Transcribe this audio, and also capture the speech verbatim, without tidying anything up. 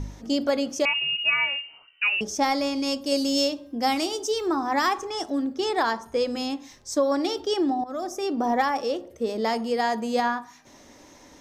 की परीक्षा परीक्षा लेने के लिए गणेश जी महाराज ने उनके रास्ते में सोने की मोहरों से भरा एक थैला गिरा दिया।